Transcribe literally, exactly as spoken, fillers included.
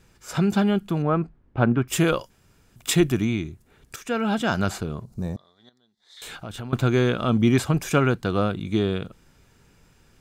삼, 사 년 동안 반도체 업체들이 투자를 하지 않았어요. 네. 아, 잘못하게 아, 미리 선투자를 했다가 이게